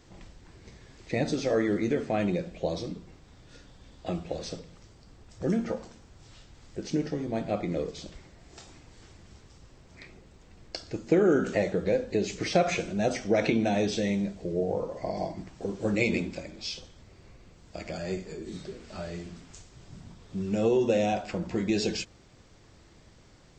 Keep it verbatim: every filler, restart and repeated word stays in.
chances are you're either finding it pleasant, unpleasant, or neutral. If it's neutral, you might not be noticing. The third aggregate is perception, and that's recognizing or um, or, or naming things. Like I, I know that from previous experience.